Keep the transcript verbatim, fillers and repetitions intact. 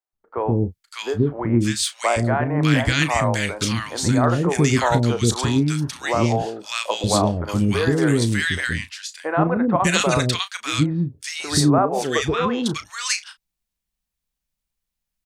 Cool. This week, this week by a guy named Ben Carlson, and the article is called The Three Levels of Wealth. And it's very, very, very, very interesting. And I'm going to talk and about, talk about these three levels, three but levels, really, but really